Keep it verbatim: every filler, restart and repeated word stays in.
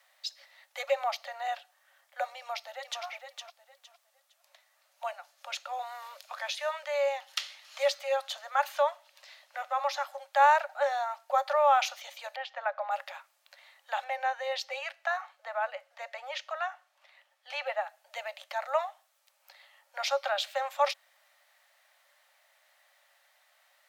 debemos tener los mismos derechos, derechos, derechos, derechos. Bueno, pues con ocasión de, de este ocho de marzo nos vamos a juntar eh, cuatro asociaciones de la comarca. Las Ménades de Irta, de, Vale, de Peñíscola, Libera de Benicarló, nosotras Fenforce